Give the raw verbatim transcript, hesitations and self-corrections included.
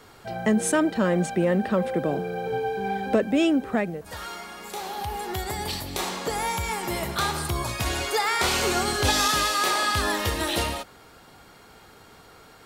and sometimes be uncomfortable. But being pregnant...